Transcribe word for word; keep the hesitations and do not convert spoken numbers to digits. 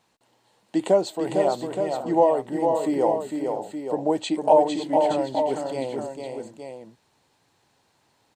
Because for because him, because you are a green are field, field, field, from which he from always which returns, returns with, game, with game.